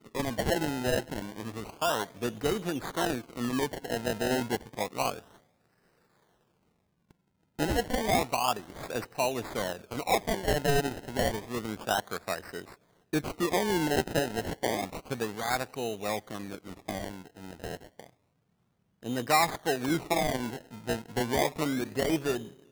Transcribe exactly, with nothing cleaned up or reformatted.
in a beheading walking in his heart that gave him strength in the midst of a very difficult life. In offering our bodies, as Paul has said, and offering our bodies to God as living sacrifices, it's the only mortal response to the radical welcome that we found in the gospel. In the gospel, we find the, the welcome that David